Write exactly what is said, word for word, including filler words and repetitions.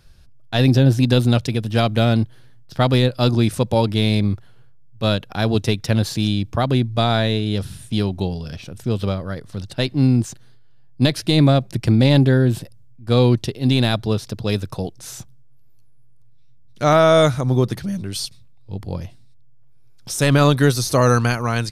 I think Tennessee does enough to get the job done. It's probably an ugly football game, but I will take Tennessee probably by a field goal-ish. That feels about right for the Titans. Next game up, the Commanders go to Indianapolis to play the Colts. Uh, I'm going to go with the Commanders. Oh, boy. Sam Ehlinger is the starter. Matt Ryan's